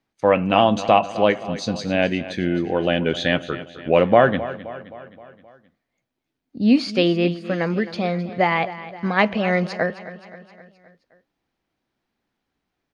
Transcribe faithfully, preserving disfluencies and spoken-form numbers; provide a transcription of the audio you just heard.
for a non-stop flight from Cincinnati to Orlando Sanford. What a bargain. You stated for number ten that my parents are